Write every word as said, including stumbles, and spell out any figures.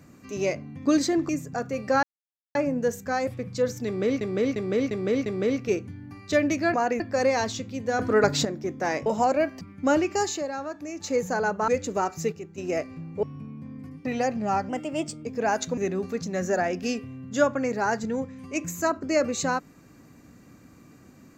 ਦਿੱਤੀ ਹੈ। ਗੁਲਸ਼ਨ ਅਤੇ ਗਾਇ ਇਨ ਦ ਸਕਾਈ ਪਿਕਚਰਸ ਨੇ ਮਿਲ ਮਿਲ ਮਿਲ ਮਿਲ ਮਿਲ ਕੇ ਚੰਡੀਗੜ੍ਹ ਮਾਰੀ ਕਰੇ ਆਸ਼ਿਕੀ ਦਾ ਪ੍ਰੋਡਕਸ਼ਨ ਕੀਤਾ ਹੈ। ਉਹ ਹੌਰਰ ਮਲਿਕਾ ਸ਼ੇਰਾਵਤ ਨੇ ਛੇ ਸਾਲਾਂ ਬਾਅਦ ਵਿੱਚ ਵਾਪਸੀ ਕੀਤੀ ਹੈ। ਉਹ ਥ੍ਰਿਲਰ ਨਾਗਮਤੀ ਵਿੱਚ ਇੱਕ ਰਾਜਕੁਮਾਰ ਦੇ ਰੂਪ ਵਿੱਚ ਨਜ਼ਰ ਆਏਗੀ ਜੋ ਆਪਣੇ ਰਾਜ ਨੂੰ ਇੱਕ ਸੱਪ ਦੇ ਅਭਿਸ਼ਾਪ